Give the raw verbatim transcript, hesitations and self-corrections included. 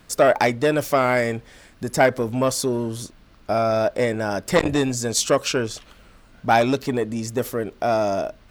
start identifying the type of muscles uh, and uh, tendons and structures by looking at these different uh,